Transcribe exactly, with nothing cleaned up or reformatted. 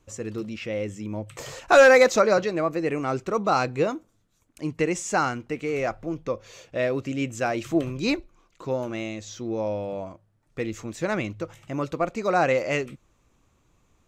essere dodicesimo. Allora ragazzuoli, oggi andiamo a vedere un altro bug interessante che appunto eh, utilizza i funghi come suo per il funzionamento. È molto particolare, è